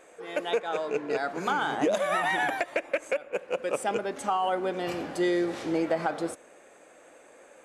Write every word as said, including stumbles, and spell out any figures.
And I go, never mind. So, but some of the taller women do need to have just